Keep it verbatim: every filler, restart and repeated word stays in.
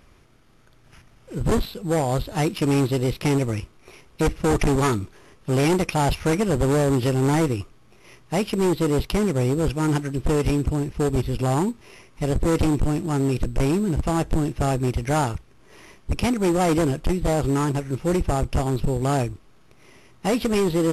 This was H M N Z S Canterbury, F four twenty-one, a Leander class frigate of the Royal New Zealand Navy. H M N Z S Canterbury was one hundred thirteen point four metres long, had a thirteen point one metre beam and a five point five metre draft. The Canterbury weighed in at two thousand nine hundred forty-five tonnes full load. H M N Z